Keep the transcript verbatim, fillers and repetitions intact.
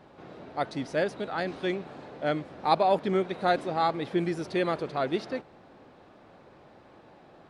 aktiv selbst mit einbringen, ähm, aber auch die Möglichkeit zu haben, ich finde dieses Thema total wichtig.